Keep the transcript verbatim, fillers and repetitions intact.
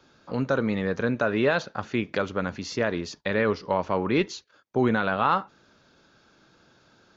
un termini de trenta dies a fi que els beneficiaris, hereus o afavorits puguin al·legar